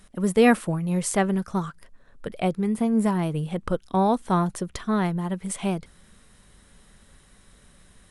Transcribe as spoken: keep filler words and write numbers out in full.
It was therefore near seven o'clock, but Edmund's anxiety had put all thoughts of time out of his head.